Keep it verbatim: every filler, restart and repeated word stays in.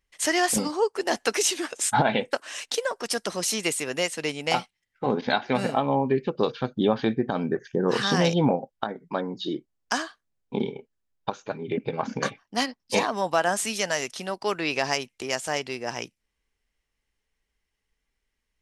それはすうん。ごく納得します。はい。と、キノコちょっと欲しいですよね、それにあ、ね。そうですね。あ、すいません。あうん。の、で、ちょっとさっき言わせてたんですけど、しはい。めじも、はい、毎日、あ、えーパスタに入れてますあ、ね。なる、じゃあえ、もうバランスいいじゃないですか。キノコ類が入って、野菜類が入って。